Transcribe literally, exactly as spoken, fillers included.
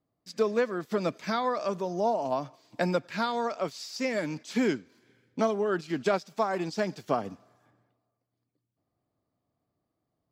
He's delivered from the power of the law and the power of sin too. In other words, you're justified and sanctified.